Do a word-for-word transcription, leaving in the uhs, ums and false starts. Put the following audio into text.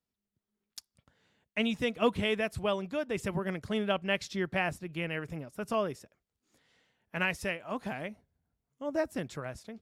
And you think, okay, that's well and good. They said, we're going to clean it up next year, pass it again, everything else. That's all they say. And I say, okay, well, that's interesting.